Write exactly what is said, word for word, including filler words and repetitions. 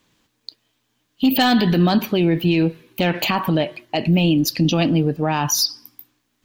He founded the monthly review "Der Katholik" at Mainz conjointly with Rass.